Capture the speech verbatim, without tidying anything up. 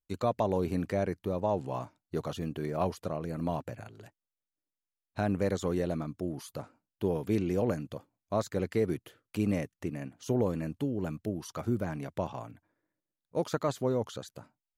ja kapaloihin käärittyä vauvaa, joka syntyi Australian maaperälle. Hän versoi elämän puusta, tuo villi olento, askel kevyt, kineettinen, suloinen tuulen puuska hyvän ja pahan. Oksa kasvoi oksasta,